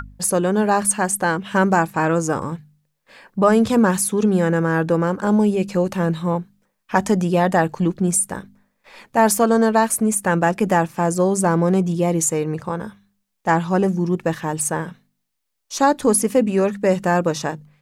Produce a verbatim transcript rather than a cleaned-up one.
سالن رقص هستم هم بر فراز آن. با اینکه محصور میان مردمم اما یکه و تنها. حتی دیگر در کلوب نیستم. در سالن رقص نیستم بلکه در فضا و زمان دیگری سیر می کنم. در حال ورود به خلسه‌ام. شاید توصیف بیورک بهتر باشد.